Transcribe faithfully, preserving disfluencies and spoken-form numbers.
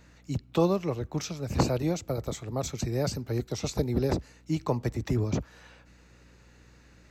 y todos los recursos necesarios para transformar sus ideas en proyectos sostenibles y competitivos.